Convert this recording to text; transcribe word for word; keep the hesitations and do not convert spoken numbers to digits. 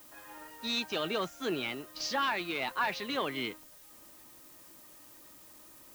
一九六四年十二月二十六日。